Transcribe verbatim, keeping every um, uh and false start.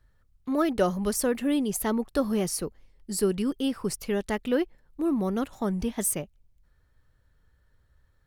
মই দহ বছৰ ধৰি নিচামুক্ত হৈ আছো যদিও এই সুস্থিৰতাক লৈ মোৰ মনত সন্দেহ আছে।